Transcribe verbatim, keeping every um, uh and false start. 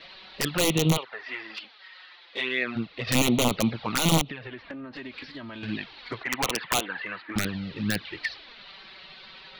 El Rey del Norte, sí, sí, sí. Eh, ese no, bueno, tampoco, nada, no mentiras, él está en una serie que se llama, el, creo que El Guardaespaldas, si no estoy mal, en, en Netflix.